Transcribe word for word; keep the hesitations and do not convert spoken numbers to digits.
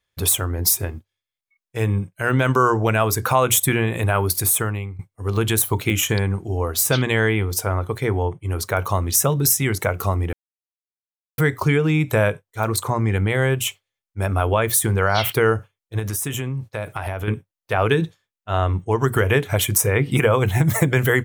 discernments. And and I remember when I was a college student and I was discerning a religious vocation or seminary, it was kind of like, okay, well, you know, is God calling me to celibacy or is God calling me to very clearly that God was calling me to marriage, met my wife soon thereafter in a decision that I haven't doubted um, or regretted, I should say, you know, and have been very